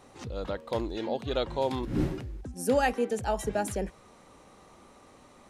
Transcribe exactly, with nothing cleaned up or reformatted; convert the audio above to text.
Äh, da kann eben auch jeder kommen. So ergeht es auch Sebastian